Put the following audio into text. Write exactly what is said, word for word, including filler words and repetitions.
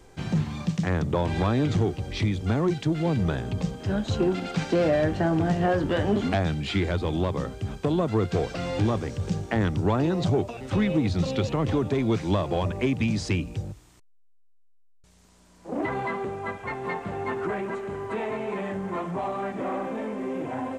And on Ryan's Hope, she's married to one man. Don't you dare tell my husband. And she has a lover. The Love Report, Loving, and Ryan's Hope. Three reasons to start your day with love on A B C.